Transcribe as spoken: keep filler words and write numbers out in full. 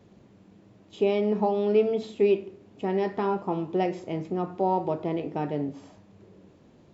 Cheang Hong Lim Street Chinatown Complex and Singapore Botanic Gardens